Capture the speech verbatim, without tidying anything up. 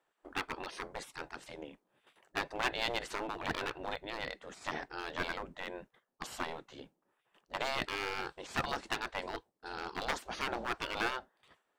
dapat masuk bis antar sini. Dan kemudian ianya disambung oleh anak muridnya, yaitu Syekh uh, Jalaluddin As-Sayuti. Jadi uh, insyaAllah kita akan tengok uh, Allah Subhanahu Wa Taala